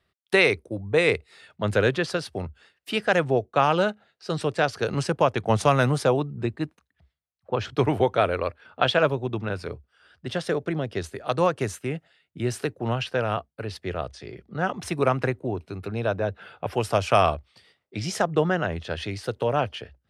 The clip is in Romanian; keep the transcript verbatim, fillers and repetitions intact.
T, cu B, mă înțelegeți să spun? Fiecare vocală să însoțească, nu se poate, consoanele nu se aud decât cu ajutorul vocalelor. Așa le-a făcut Dumnezeu. Deci asta e o primă chestie. A doua chestie este cunoașterea respirației. Noi, am, sigur, am trecut, întâlnirea de a, a fost așa, există abdomen aici și există torace.